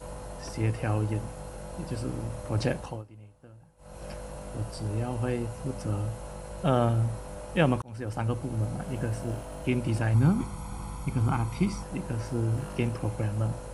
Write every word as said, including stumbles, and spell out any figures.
协调员，也就是 project coordinator。我主要会负责，呃，因为我们公司有三个部门嘛，一个是 game designer， 一个是 artist， 一个是 game programmer。